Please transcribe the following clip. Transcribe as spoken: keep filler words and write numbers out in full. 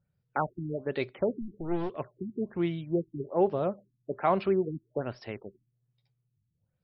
After the dictator's rule of two to three years was over, the country was devastated.